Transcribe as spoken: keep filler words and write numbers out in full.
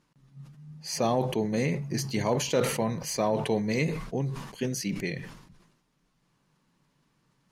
São Tomé ist die Hauptstadt von São Tomé und Príncipe.